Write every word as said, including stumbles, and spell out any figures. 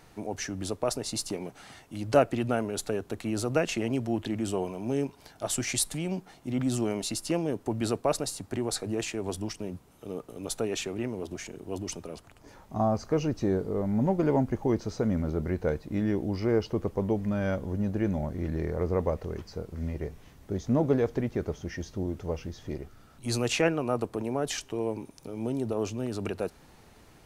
общую безопасность системы. И да, перед нами стоят такие задачи, и они будут реализованы. Мы осуществим и реализуем системы по безопасности, превосходящие воздушный, в настоящее время воздушный, воздушный транспорт. А скажите, много ли вам приходится самим изобретать, или уже что-то подобное внедрено или разрабатывается в мире? То есть много ли авторитетов существует в вашей сфере? Изначально надо понимать, что мы не должны изобретать.